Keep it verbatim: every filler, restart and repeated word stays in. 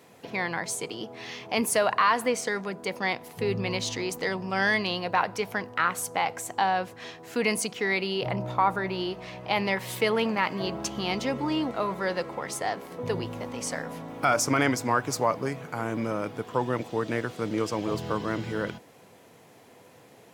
here in our city. And so as they serve with different food ministries, they're learning about different aspects of food insecurity and poverty, and they're filling that need tangibly over the course of the week that they serve. Uh, so my name is Marcus Watley. I'm uh, the program coordinator for the Meals on Wheels program here at